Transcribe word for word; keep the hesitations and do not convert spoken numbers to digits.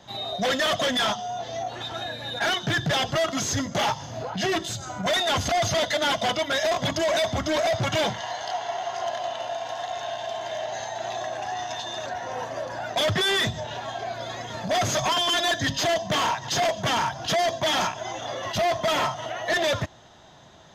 wonya konya M P P abroad simpa youth when your first work na akwado me ebudu ebudu ebudu obi what's on manage the chop bar chop bar chop bar chop bar in a